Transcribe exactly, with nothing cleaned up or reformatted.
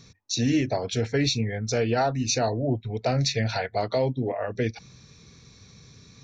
极易导致飞行员在压力下误读当前海拔高度而被